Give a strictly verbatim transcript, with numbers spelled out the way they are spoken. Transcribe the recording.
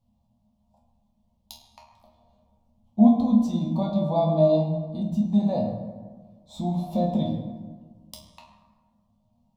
Utu ti Côte d'Ivoire me iti delɛ su fɛtiri.